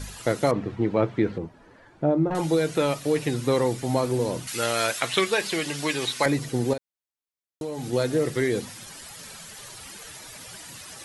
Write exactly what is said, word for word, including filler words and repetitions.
аккаунтов не подписан. Нам бы это очень здорово помогло. Обсуждать сегодня будем с политиком Владимиром. Владимир, привет.